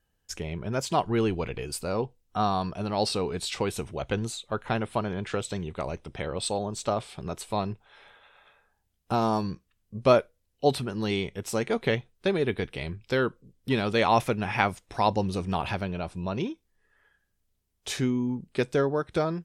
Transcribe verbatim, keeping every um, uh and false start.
this game, and that's not really what it is, though. Um, and then also its choice of weapons are kind of fun and interesting. You've got like the parasol and stuff, and that's fun. Um, but ultimately, it's like, okay, they made a good game. They're, you know, they often have problems of not having enough money to get their work done.